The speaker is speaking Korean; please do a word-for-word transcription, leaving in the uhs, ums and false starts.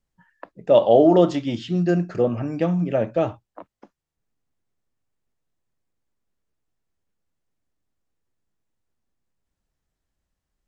그러니까 어우러지기 힘든 그런 환경이랄까?